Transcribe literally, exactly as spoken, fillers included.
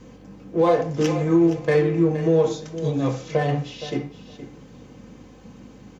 What do you value most in a friendship?